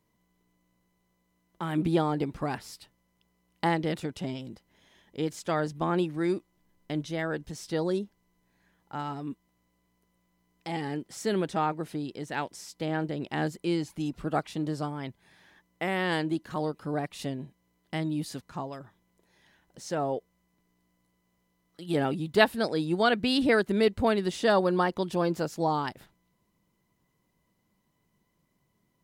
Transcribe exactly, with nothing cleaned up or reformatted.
I'm beyond impressed and entertained. It stars Bonnie Root and Jared Pastilli. Um, and cinematography is outstanding, as is the production design and the color correction and use of color. So, you know, you definitely, you want to be here at the midpoint of the show when Michael joins us live.